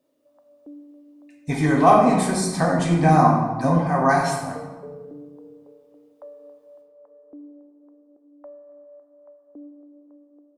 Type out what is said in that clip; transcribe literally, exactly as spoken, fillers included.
If your love interest turns you down, don't harass them.